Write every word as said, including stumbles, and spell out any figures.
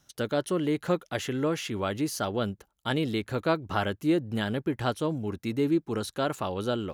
पुस्तकाचो लेखक आशिल्लो शिवाजी सांवत आनी लेखकाक भारतीय ज्ञानपिठाचो मुर्तीदेवी पुरस्कार फावो जाल्लो.